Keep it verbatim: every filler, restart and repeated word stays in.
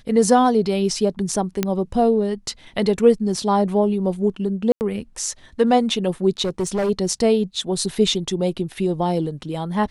In his early days he had been something of a poet, and had written a slight volume of woodland lyrics, the mention of which at this later stage was sufficient to make him feel violently unhappy.